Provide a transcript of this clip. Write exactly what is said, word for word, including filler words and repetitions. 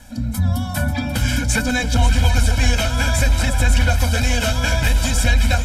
C'est un étang qui vont le subir, cette tristesse qui doit contenir, l'aide du ciel qui doit